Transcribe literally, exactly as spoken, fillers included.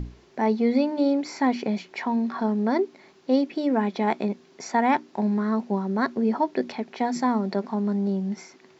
By using names such as Chong Heman, A P Rajah, and Syed Omar Mohamed, we hope to capture some of the common names.